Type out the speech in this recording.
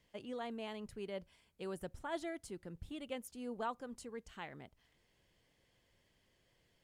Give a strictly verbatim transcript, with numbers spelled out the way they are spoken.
Eli Manning tweeted, "It was a pleasure to compete against you. Welcome to retirement."